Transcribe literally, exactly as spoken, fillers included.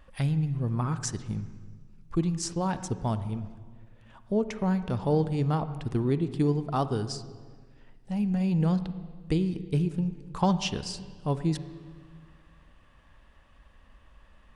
aiming remarks at him, putting slights upon him, or trying to hold him up to the ridicule of others, they may not be even conscious of his